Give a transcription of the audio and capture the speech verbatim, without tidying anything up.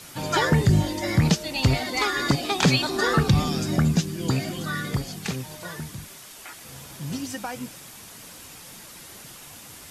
Diese beiden